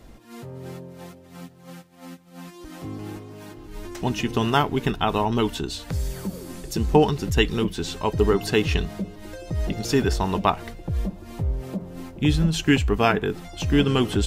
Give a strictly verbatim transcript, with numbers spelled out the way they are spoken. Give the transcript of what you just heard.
Once you've done that, we can add our motors. It's important to take notice of the rotation. You can see this on the back. Using the screws provided, screw the motors